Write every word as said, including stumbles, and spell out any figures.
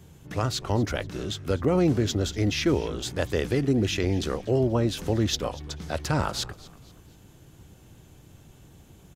Plus Contractors, the growing business ensures that their vending machines are always fully stocked, a task